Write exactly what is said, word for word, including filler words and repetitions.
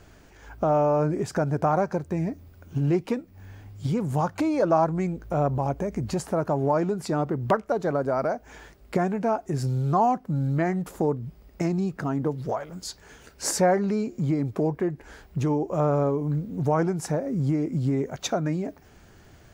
इसका नितारा करते हैं। लेकिन ये वाकई अलार्मिंग बात है कि जिस तरह का वायलेंस यहाँ पे बढ़ता चला जा रहा है। Canada is not meant for any kind of violence. Sadly ये इम्पोर्टेड जो वायलेंस है ये ये अच्छा नहीं है।